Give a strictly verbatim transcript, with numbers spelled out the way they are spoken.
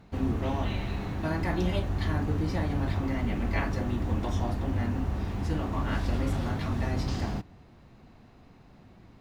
อยู่รอดเพราะฉะนั้นการที่ให้ทางคุณพิชยายังมาทำงานเนี่ยมันก็อาจจะมีผลต่อคอสตรงนั้นซึ่งเราก็อาจจะไม่สามารถทำได้เช่นกัน